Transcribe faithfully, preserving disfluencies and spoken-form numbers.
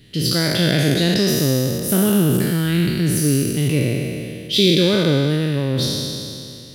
described her as a gentle soul, someone who was kind and sweet and gay. She adored bowling and roller.